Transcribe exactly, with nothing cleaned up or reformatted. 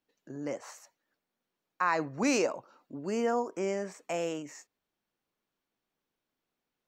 list. I will. Will is a